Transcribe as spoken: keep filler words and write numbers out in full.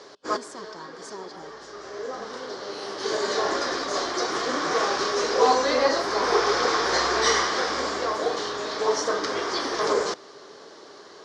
He sat down beside her.